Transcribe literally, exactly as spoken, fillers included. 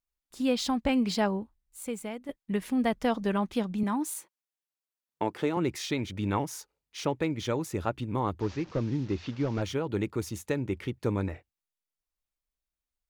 Qui est Changpeng Zhao, C Z, le fondateur de l'empire Binance? En créant l'exchange Binance, Changpeng Zhao s'est rapidement imposé comme l'une des figures majeures de l'écosystème des crypto-monnaies.